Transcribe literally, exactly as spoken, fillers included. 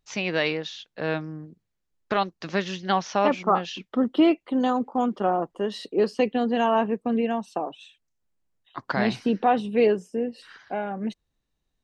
sem ideias. Hum, pronto, vejo os dinossauros, Epá, mas porquê que não contratas? Eu sei que não tem nada a ver com dinossauros, ok. mas tipo, às vezes, ah, mas